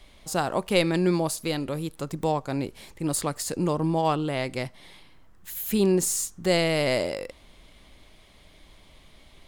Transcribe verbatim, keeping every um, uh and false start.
Så här, okej, okay, men nu måste vi ändå hitta tillbaka till något slags normalläge. Finns det...